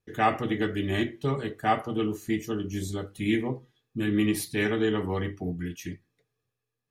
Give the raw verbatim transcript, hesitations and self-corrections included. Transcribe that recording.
Capo di gabinetto e capo dell'ufficio legislativo nel Ministero dei Lavori Pubblici.